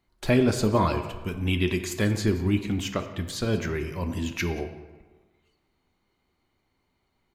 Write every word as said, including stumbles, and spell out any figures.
Taylor survived but needed extensive reconstructive surgery on his jaw.